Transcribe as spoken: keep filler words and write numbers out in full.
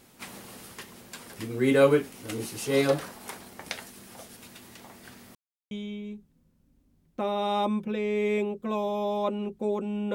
You can read over it, Mister Shale. ตามเพลงกลอนกล